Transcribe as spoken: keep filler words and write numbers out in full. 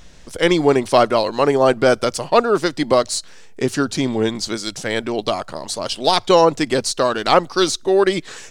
with any winning five dollar moneyline bet. That's one hundred fifty bucks if your team wins. Visit FanDuel.com slash locked on to get started. I'm Chris Gordy.